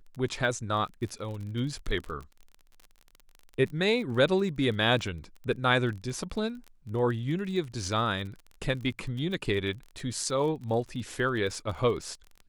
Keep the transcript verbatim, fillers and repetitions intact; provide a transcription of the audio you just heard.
which has not its own newspaper. It may readily be imagined that neither discipline nor unity of design can be communicated to so multifarious a host,